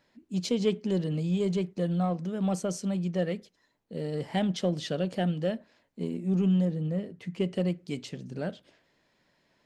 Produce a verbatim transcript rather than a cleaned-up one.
içeceklerini, yiyeceklerini aldı ve masasına giderek e, hem çalışarak hem de e, ürünlerini tüketerek geçirdiler.